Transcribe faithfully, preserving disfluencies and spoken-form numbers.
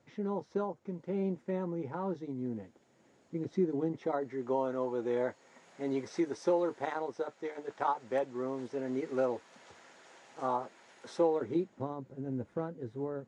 Self-contained family housing unit. You can see the wind charger going over there, and you can see the solar panels up there in the top bedrooms and a neat little uh, solar heat pump, and then the front is where